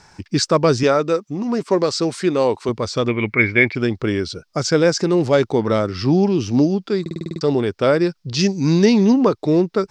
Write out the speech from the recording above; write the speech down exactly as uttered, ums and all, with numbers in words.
está baseada numa informação final que foi passada pelo presidente da empresa. A Celesc não vai cobrar juros, multa e monetária de nenhuma conta